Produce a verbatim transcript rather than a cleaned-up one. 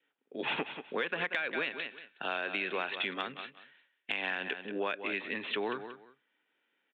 where the heck I went uh, these last few months and what is in store